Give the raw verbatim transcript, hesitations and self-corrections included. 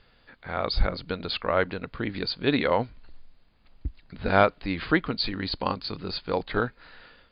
as has been described in a previous video, that the frequency response of this filter